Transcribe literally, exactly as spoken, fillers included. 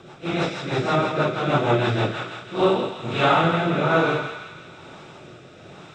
तो ज्ञान